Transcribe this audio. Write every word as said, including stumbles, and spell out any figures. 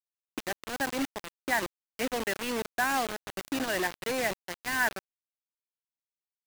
la zona menos comercial, es donde Río Hurtado, nuestro vecino de Las Vegas, Chañar,